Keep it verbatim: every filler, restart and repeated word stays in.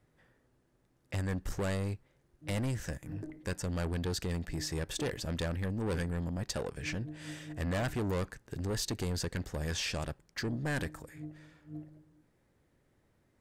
and then play anything that's on my Windows gaming P C upstairs. I'm down here in the living room on my television, and now if you look, the list of games I can play has shot up dramatically.